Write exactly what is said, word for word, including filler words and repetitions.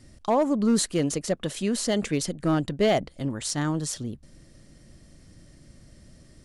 All the Blueskins except a few sentries had gone to bed and were sound asleep.